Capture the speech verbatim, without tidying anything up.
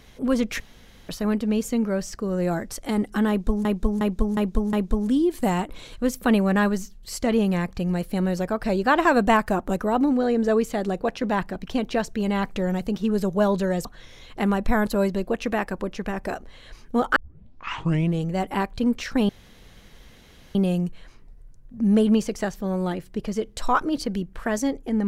was a tr I went to Mason Gross School of the Arts, and and I be I, be I, be I, be I believe that it was funny when I was studying acting. My family was like, "Okay, you got to have a backup." Like Robin Williams always said, "Like, what's your backup? You can't just be an actor." And I think he was a welder as well. And my parents always be like, "What's your backup? What's your backup?" Well, I training that acting training made me successful in life because it taught me to be present in the